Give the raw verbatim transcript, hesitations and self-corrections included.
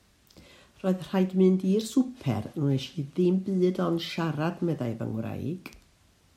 Roedd rhaid mynd i'r swper, ond wnes i ddim byd ond siarad, meddai fy ngwraig.